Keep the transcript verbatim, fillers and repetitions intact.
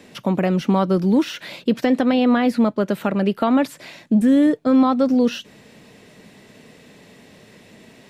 Compramos moda de luxo e, portanto, também é mais uma plataforma de e-commerce de moda de luxo.